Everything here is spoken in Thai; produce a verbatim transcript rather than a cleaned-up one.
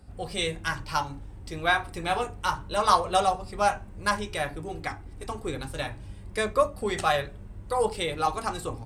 โอเคอ่ะทำถึงแม้ถึงแม้ว่าอ่ะแล้วเราแล้วเราก็คิดว่าหน้าที่แกคือผู้กำกับที่ต้องคุยกับนักแสดงแกก็คุยไปก็โอเคเราก็ทำในส่วนของ